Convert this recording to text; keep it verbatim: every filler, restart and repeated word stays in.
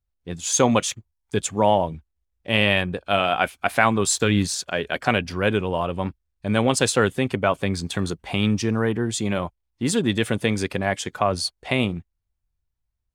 There's so much that's wrong. And uh, I, I found those studies, I, I kind of dreaded a lot of them. And then once I started thinking about things in terms of pain generators, you know, these are the different things that can actually cause pain.